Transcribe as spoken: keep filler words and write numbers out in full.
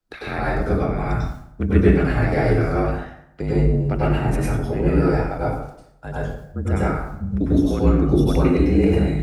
ท้ายก็แบบว่ามันเป็นปัญหาใหญ่แล้วก็เป็นปัญหาในสังคมเรื่อยๆแบบอาจจะมาจากบุคคลบุคคลเล็กๆ